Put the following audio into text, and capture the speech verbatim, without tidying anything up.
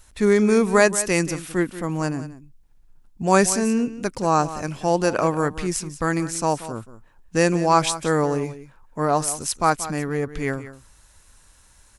To remove red stains of fruit from linen. Moisten the cloth and hold it over a piece of burning sulfur, then wash thoroughly, or else the spots may reappear.